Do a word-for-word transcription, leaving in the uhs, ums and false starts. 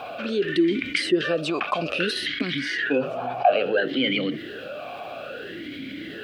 Hebdo sur Radio Campus Paris. Avez-vous appris à dire